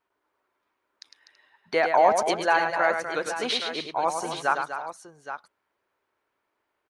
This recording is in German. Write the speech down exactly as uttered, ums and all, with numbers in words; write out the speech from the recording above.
Der Ort im Landkreis Götzlich im Osten Sachsen